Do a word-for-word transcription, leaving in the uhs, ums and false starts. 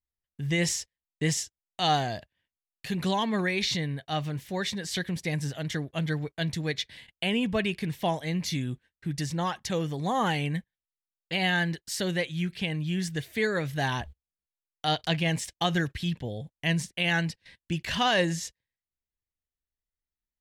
this this uh conglomeration of unfortunate circumstances under under unto which anybody can fall into who does not toe the line, and so that you can use the fear of that uh, against other people, and and because